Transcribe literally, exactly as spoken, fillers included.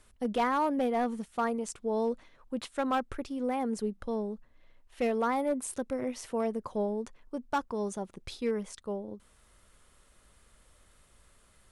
A gown made of the finest wool, which from our pretty lambs we pull, fair lined slippers for the cold, with buckles of the purest gold.